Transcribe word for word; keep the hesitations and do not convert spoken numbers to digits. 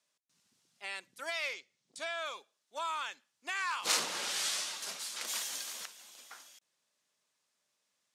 And three, two, one, now!